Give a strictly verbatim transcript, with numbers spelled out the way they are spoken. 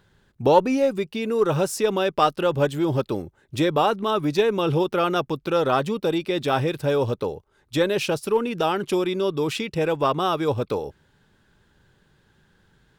બોબીએ વિકીનું રહસ્યમય પાત્ર ભજવ્યું હતું, જે બાદમાં વિજય મલ્હોત્રાના પુત્ર રાજુ તરીકે જાહેર થયો હતો, જેને શસ્ત્રોની દાણચોરીનો દોષી ઠેરવવામાં આવ્યો હતો.